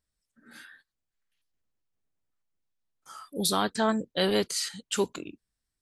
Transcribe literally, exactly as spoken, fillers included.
O zaten evet çok